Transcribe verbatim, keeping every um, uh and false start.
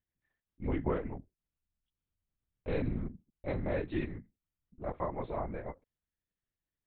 muy bueno. En, en Medellín, la famosa bandeja